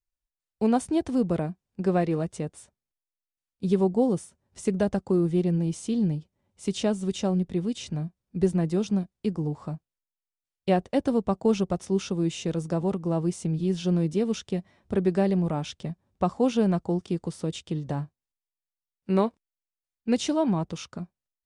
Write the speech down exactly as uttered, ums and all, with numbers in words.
«У нас нет выбора», — говорил отец. Его голос, всегда такой уверенный и сильный, сейчас звучал непривычно, безнадежно и глухо. И от этого по коже подслушивающий разговор главы семьи с женой девушки пробегали мурашки, похожие на колкие кусочки льда. «Но», — начала матушка.